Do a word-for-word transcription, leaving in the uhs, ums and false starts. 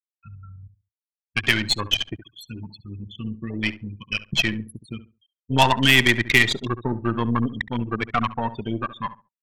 uh, they're doing so just because they want to run some for a week and got the opportunity to. And while that may be the case at Liverpool, redundant, as long as they can afford to do, that's not